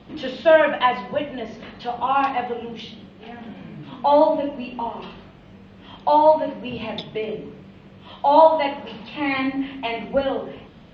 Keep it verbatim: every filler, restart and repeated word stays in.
to serve as witness to our evolution. All that we are, all that we have been, all that we can and will